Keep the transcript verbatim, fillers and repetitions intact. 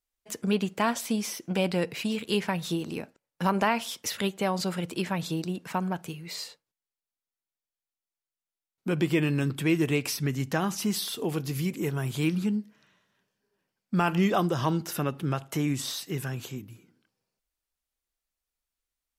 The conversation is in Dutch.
Meditaties bij de vier evangeliën. Vandaag spreekt hij ons over het evangelie van Mattheüs. We beginnen een tweede reeks meditaties over de vier evangeliën, maar nu aan de hand van het Mattheüs-evangelie.